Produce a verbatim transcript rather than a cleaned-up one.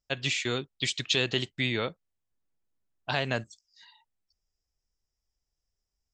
Ha, düşüyor. Düştükçe delik büyüyor. Aynen.